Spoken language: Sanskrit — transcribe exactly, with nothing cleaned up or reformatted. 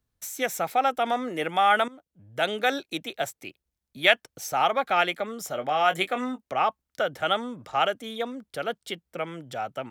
तस्य सफलतमं निर्माणं दङ्गल् इति अस्ति, यत् सार्वकालिकं सर्वाधिकं प्राप्तधनं भारतीयं चलच्चित्रं जातम्।